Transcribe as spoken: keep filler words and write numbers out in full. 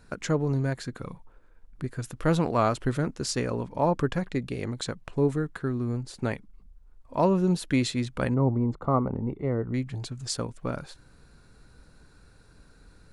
trouble in New Mexico because the present laws prevent the sale of all protected game except plover, curlew, and snipe, all of them species by no means common in the arid regions of the Southwest.